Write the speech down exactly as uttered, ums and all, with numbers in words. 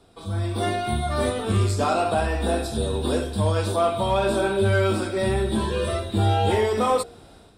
He's got a bag that's filled with toys for boys and girls again. Here goes.